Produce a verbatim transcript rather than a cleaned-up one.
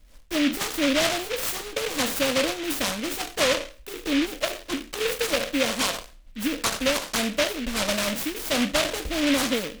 तुमच्या चेहऱ्यावरील सुंदर हास्यावरून मी सांगू शकतो की तुम्ही एक उत्कृष्ट व्यक्ती आहात जी आपल्या आंतरिक भावनांशी संपर्क ठेवून आहे.